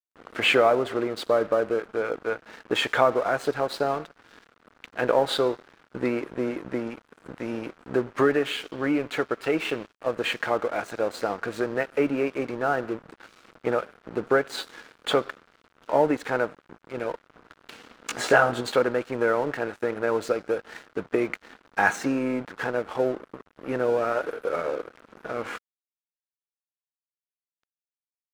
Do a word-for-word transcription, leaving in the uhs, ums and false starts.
For sure, I was really inspired by the, the, the, the Chicago acid house sound, and also the the the the the British reinterpretation of the Chicago acid house sound. Because in eighty-eight, eighty-nine, the, you know, the Brits took all these kind of, you know, sounds and started making their own kind of thing. And there was like the the big acid kind of whole, you know, uh, uh, uh,